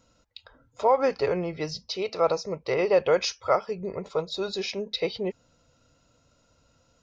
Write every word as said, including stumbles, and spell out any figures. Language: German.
Vorbild der Universität war das Modell der deutschsprachigen und französischen technischen